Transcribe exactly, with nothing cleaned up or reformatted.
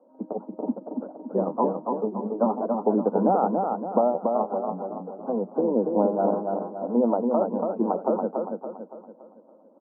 Yeah, I don't believe it or not, but the thing is when uh, me and my partner, my partner,